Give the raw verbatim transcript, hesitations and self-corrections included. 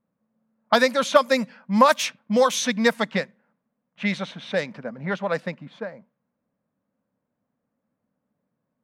I think there's something much more significant Jesus is saying to them. And here's what I think he's saying.